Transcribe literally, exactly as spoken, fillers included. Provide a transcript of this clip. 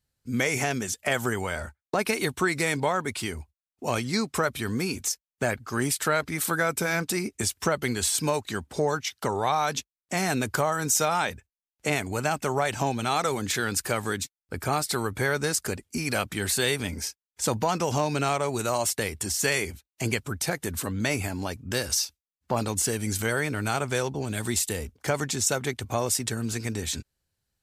Mayhem is everywhere, like at your pregame barbecue. While you prep your meats, that grease trap you forgot to empty is prepping to smoke your porch, garage, and the car inside. And without the right home and auto insurance coverage, the cost to repair this could eat up your savings. So bundle home and auto with Allstate to save and get protected from mayhem like this. Bundled savings vary and are not available in every state. Coverage is subject to policy terms and conditions.